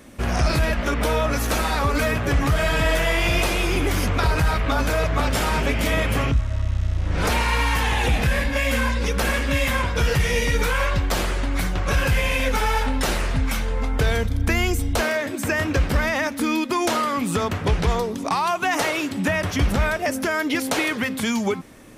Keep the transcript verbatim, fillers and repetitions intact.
Let the bullets fly or let them rain. My life, my love, my time, it came from. Hey, you burn me up, you burn me up, believer, believer. Third things third, send a prayer to the ones up above. All the hate that you've heard has turned your spirit to a